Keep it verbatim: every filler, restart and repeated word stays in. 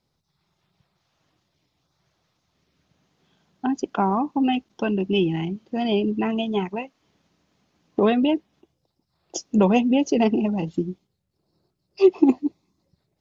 Ơ, chị có, hôm nay tuần được nghỉ này, thế này đang nghe nhạc đấy. Đố em biết, đố em biết chị đang nghe bài gì?